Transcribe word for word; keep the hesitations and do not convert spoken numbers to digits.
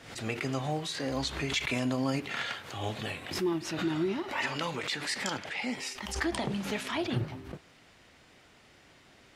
He's making the whole sales pitch, candlelight, the whole thing. His mom said no yet? I don't know, but she looks kind of pissed. That's good. That means they're fighting.